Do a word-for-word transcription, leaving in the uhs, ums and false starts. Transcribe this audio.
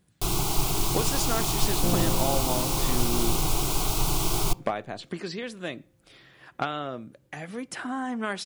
Was this Narcissus plan all along to bypass her? Because here's the thing. Um, every time Narcissus